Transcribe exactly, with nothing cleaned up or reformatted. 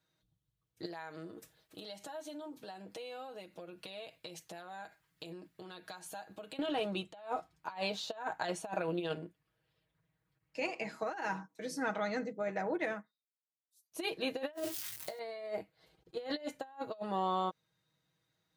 Lam, y le estaba haciendo un planteo de por qué estaba en una casa, por qué no la invitaba a ella a esa reunión. ¿Qué? ¿Es joda? ¿Pero es una reunión tipo de laburo? Sí, literal. Eh, y él estaba como...